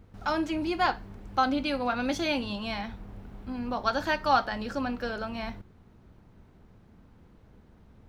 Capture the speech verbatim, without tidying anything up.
เอาจริงพี่แบบตอนที่ดิวกันไว้มันไม่ใช่อย่างนี้ไงอืมบอกว่าจะแค่กอดแต่อันนี้คือมันเกินแล้วไง